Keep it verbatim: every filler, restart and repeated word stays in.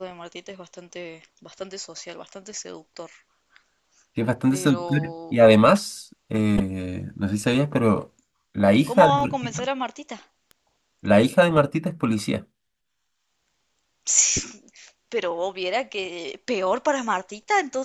de Martita es bastante, bastante social, bastante seductor. que es bastante seductor. Y Pero, además, eh, no sé si sabías, pero la ¿cómo hija de vamos a Martita, convencer a Martita? la hija de Martita es policía. Pero viera que peor para Martita, entonces